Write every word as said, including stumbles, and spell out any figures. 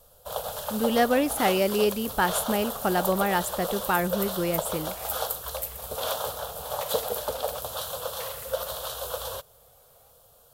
দোলাবাৰী চাৰিআলিয়েদি পাঁচমাইল খলাবমা ৰাস্তাটো পাৰ হৈ গৈ আছিল